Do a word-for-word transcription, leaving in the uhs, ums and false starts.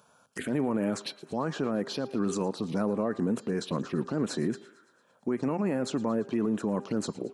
If anyone asks, why should I accept the results of valid arguments based on true premises, we can only answer by appealing to our principle.